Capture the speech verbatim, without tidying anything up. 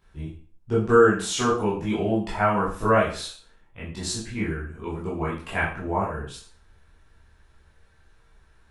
The bird circled the old tower thrice and disappeared over the white-capped waters.